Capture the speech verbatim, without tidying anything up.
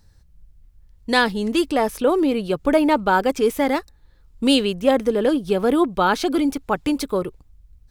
నా హిందీ క్లాస్లో మీరు ఎప్పుడైనా బాగా చేశారా? మీ విద్యార్థులలో ఎవరూ భాష గురించి పట్టించుకోరు.